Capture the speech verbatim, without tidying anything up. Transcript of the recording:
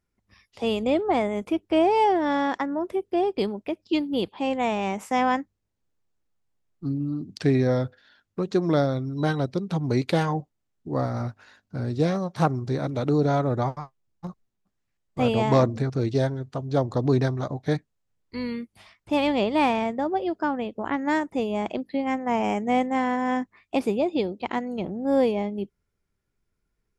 Thì nếu mà thiết kế ờ, anh muốn thiết kế kiểu một cách chuyên nghiệp hay là sao anh? Ừ, thì ờ, nói chung là mang là tính thẩm mỹ cao, và ờ, giá thành thì anh đã đưa ra rồi đó, và Thì độ à, bền theo thời gian trong vòng cả mười năm là ok. ừm, theo em nghĩ là đối với yêu cầu này của anh á thì à, em khuyên anh là nên à, em sẽ giới thiệu cho anh những người à, nghiệp